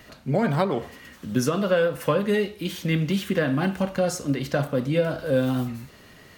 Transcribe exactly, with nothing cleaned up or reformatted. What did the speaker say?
Moin, hallo. Besondere Folge, ich nehme dich wieder in meinen Podcast und ich darf bei dir